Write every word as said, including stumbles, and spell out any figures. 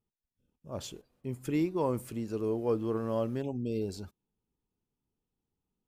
No, se- in frigo o in freezer dove vuoi, durano almeno un mese.